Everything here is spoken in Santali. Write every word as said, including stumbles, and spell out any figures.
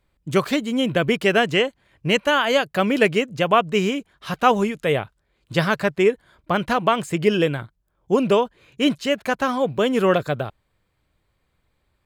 ᱡᱚᱠᱷᱮᱡ ᱤᱧᱤᱧ ᱫᱟᱹᱵᱤ ᱠᱮᱫᱟ ᱡᱮ ᱱᱮᱛᱟ ᱟᱭᱟᱜ ᱠᱟᱹᱢᱤ ᱞᱟᱹᱜᱤᱫ ᱡᱚᱵᱟᱵᱽᱫᱤᱦᱤ ᱦᱟᱛᱟᱣ ᱦᱩᱭᱩᱜ ᱛᱟᱭᱟ, ᱡᱟᱦᱟᱸ ᱠᱷᱟᱹᱛᱤᱨ ᱯᱟᱱᱛᱷᱟ ᱵᱟᱝ ᱥᱤᱜᱤᱞ ᱞᱮᱱᱟ, ᱩᱱᱫᱚ ᱤᱧ ᱪᱮᱫ ᱠᱟᱛᱷᱟ ᱦᱚᱸ ᱵᱟᱹᱧ ᱨᱚᱲ ᱟᱠᱟᱫᱟ ᱾